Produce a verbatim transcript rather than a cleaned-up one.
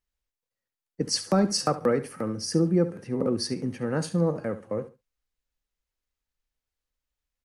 Its flights operate from Silvio Pettirossi International Airport.